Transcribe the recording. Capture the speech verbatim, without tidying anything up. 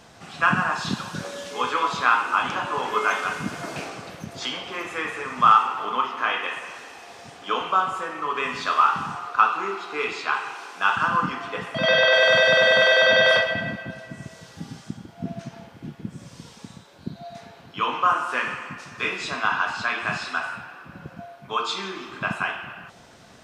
北奈良市のご乗車ありがとうございます。新京成線はお乗り換えです。よんばん線の電車は各駅停車中野行きです。よんばん線電車が発車いたします。ご注意ください。